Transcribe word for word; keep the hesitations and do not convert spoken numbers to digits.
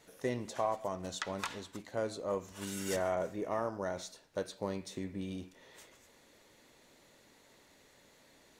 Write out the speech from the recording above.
thin top on this one is because of the uh, the armrest that's going to be